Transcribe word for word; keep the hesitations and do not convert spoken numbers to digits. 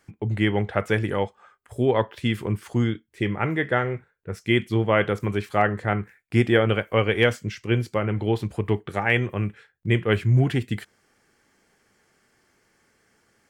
Umgebung tatsächlich auch proaktiv und früh Themen angegangen. Das geht so weit, dass man sich fragen kann, geht ihr in eure ersten Sprints bei einem großen Produkt rein und nehmt euch mutig die